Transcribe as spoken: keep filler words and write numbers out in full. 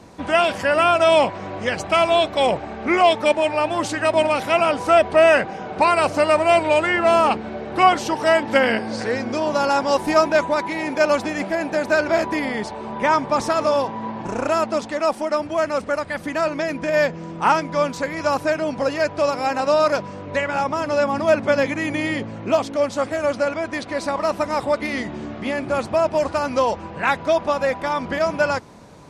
De Angelano y está loco, loco por la música, por bajar al césped para celebrar la Oliva con su gente. Sin duda la emoción de Joaquín, de los dirigentes del Betis, que han pasado ratos que no fueron buenos, pero que finalmente han conseguido hacer un proyecto de ganador de la mano de Manuel Pellegrini. Los consejeros del Betis que se abrazan a Joaquín mientras va aportando la Copa de Campeón de la